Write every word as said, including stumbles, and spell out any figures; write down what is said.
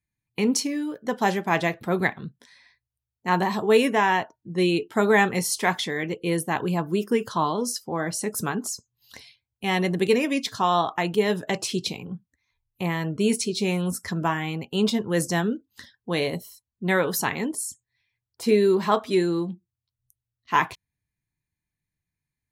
into the Pleasure Project program. Now, the way that the program is structured is that we have weekly calls for six months. And in the beginning of each call, I give a teaching. And these teachings combine ancient wisdom with neuroscience to help you hack